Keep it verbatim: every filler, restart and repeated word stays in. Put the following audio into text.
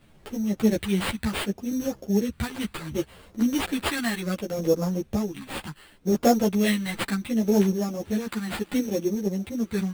chemioterapia efficace quindi a cure palliative. L'indiscrezione è arrivata da un giornale paulista. l'ottantadue enne ex campione brasiliano operato nel settembre duemilaventuno per un